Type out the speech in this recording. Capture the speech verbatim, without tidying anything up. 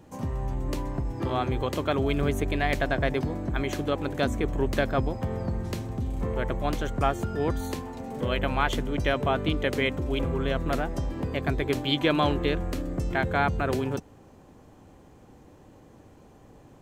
তো আমি গতকাল উইন হয়েছে কিনা এটা দেখাই দেবো। আমি শুধু আপনাদের আজকে প্রুফ দেখাবো। তো এটা পঞ্চাশ প্লাস ওটস। তো এটা মাসে দুইটা বা তিনটা বেট উইন হলে আপনারা এখান থেকে বিগ অ্যামাউন্টের টাকা আপনারা উইন